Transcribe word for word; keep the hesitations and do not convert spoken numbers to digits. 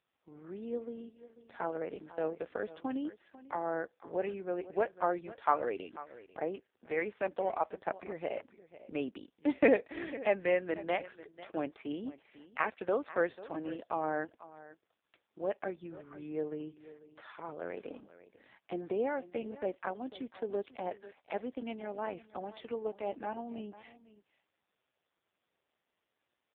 really tolerating. So the first twenty are what are you really, what are you tolerating, right? Very simple off the top of your head, maybe. And then the next twenty, after those first twenty, are what are you really tolerating? And there are things that I want you to look at everything in your life. I want you to look at not only